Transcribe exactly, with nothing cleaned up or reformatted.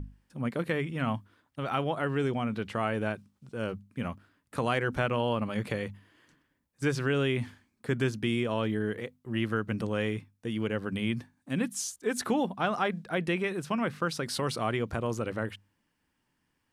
So I'm like, okay, you know, I, w- I really wanted to try that, uh, you know, collider pedal. And I'm like, okay, is this really, could this be all your reverb and delay that you would ever need? And it's it's cool. I, I, I dig it. It's one of my first like source audio pedals that I've actually